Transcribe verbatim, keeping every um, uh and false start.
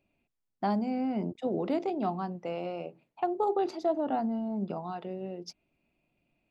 나는 좀 오래된 영화인데 행복을 찾아서라는 영화를